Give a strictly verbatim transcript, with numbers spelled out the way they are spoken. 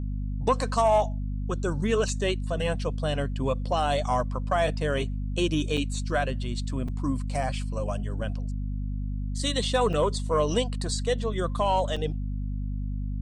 Book a call with the Real Estate Financial Planner to apply our proprietary eighty-eight strategies to improve cash flow on your rentals. See the show notes for a link to schedule your call and